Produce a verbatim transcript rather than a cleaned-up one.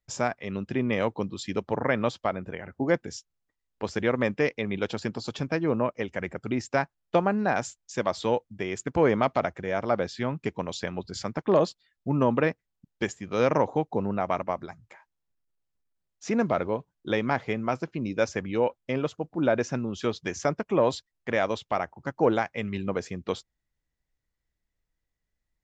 en un trineo conducido por renos para entregar juguetes. Posteriormente, en mil ochocientos ochenta y uno, el caricaturista Thomas Nast se basó de este poema para crear la versión que conocemos de Santa Claus, un hombre vestido de rojo con una barba blanca. Sin embargo, la imagen más definida se vio en los populares anuncios de Santa Claus creados para Coca-Cola en mil novecientos